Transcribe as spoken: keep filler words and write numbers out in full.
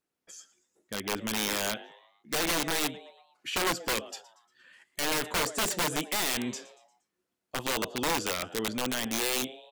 Gotta get as many, uh, gotta get as many shows booked. And of course, this was the end of Lollapalooza. There was no ninety-eight,